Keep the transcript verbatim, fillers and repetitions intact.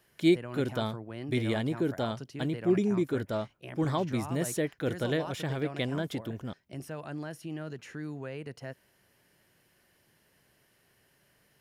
Cake करतां, बिर्यानी करतां आनी पुडिंगबी करतां, पूण हांव बिझनॅस सॅट करतलें अशें हांवें केन्ना चिंतूंक ना.